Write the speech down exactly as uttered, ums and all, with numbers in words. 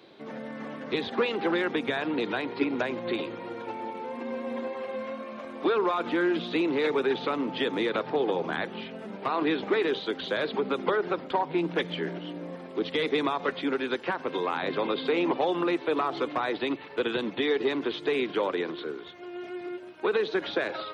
His screen career began in nineteen nineteen. Will Rogers, seen here with his son Jimmy at a polo match, found his greatest success with the birth of talking pictures, which gave him opportunity to capitalize on the same homely philosophizing that had endeared him to stage audiences. With his success,